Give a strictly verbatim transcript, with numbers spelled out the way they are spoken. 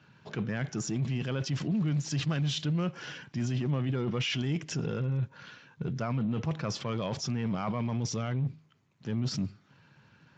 gemerkt, ist irgendwie relativ ungünstig, meine Stimme, die sich immer wieder überschlägt, äh, damit eine Podcast-Folge aufzunehmen. Aber man muss sagen, wir müssen.